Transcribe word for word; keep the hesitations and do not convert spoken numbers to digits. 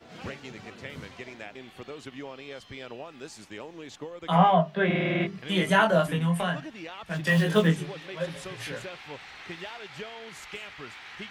Breaking the containment, getting that in for those of you on E S P N one. This is the only score of the game. 哦，对于列加的肥牛饭，真是特别精彩。